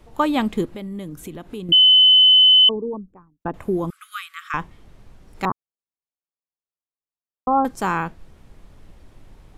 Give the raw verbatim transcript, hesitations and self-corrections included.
ก็ยังถือเป็นหนึ่งศิลปินเข้าร่วมการประท้วงด้วยนะคะก็จะ